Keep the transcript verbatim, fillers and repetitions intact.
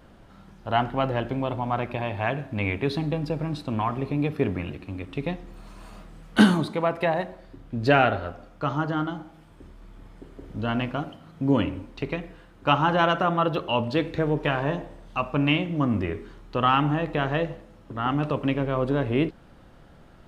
RAM के बाद helping verb हमारा क्या है, हैड। नेगेटिव सेंटेंस है फ्रेंड्स, तो नॉट लिखेंगे, फिर बीन लिखेंगे, ठीक है। उसके बाद क्या है, जा रहा, कहाँ जाना, जाने का गोइंग, ठीक है। कहाँ जा रहा था, हमारा जो ऑब्जेक्ट है वो क्या है, अपने मंदिर, तो राम है क्या है, राम है तो अपने का क्या हो जाएगा, हिज